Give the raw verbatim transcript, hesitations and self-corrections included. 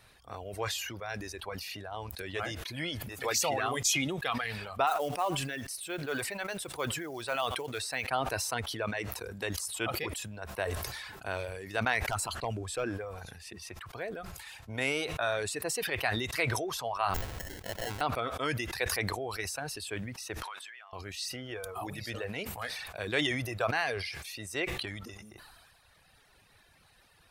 Euh, on voit souvent des étoiles filantes. Il y a ouais. des pluies d'étoiles filantes. Ils sont loin de chez nous quand même. Là. Ben, on parle d'une altitude. Là, le phénomène se produit aux alentours de cinquante à cent kilomètres d'altitude okay. au-dessus de notre tête. Euh, évidemment, quand ça retombe au sol, là, c'est, c'est tout près. Là. Mais euh, c'est assez fréquent. Les très gros sont rares. Par exemple, un, un des très, très gros récents, c'est celui qui s'est produit en Russie euh, ah, au oui, début ça. de l'année. Ouais. Euh, là, il y a eu des dommages physiques. Il y a eu des...